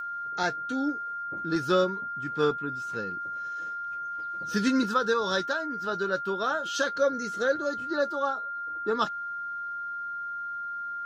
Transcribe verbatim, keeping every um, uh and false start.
à tous les hommes du peuple d'Israël. C'est une mitzvah de Horaïta, une mitzvah de la Torah. Chaque homme d'Israël doit étudier la Torah. Il y a marqué